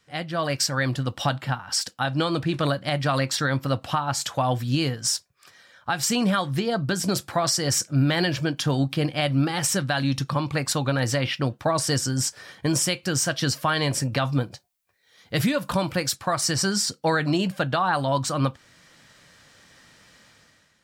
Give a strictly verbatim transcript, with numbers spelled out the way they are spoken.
Agile X R M to the podcast. I've known the people at Agile X R M for the past twelve years. I've seen how their business process management tool can add massive value to complex organizational processes in sectors such as finance and government. If you have complex processes or a need for dialogues on the